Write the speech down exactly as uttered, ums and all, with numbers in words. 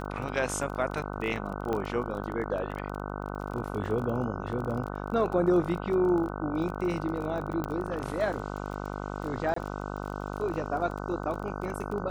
Prorrogação quatro a três, mano. Pô, jogão de verdade, velho. Pô, foi jogão, mano, jogão. Não, quando eu vi que o, o Inter de Milão abriu dois a zero, eu já, pô, já tava com total confiança que o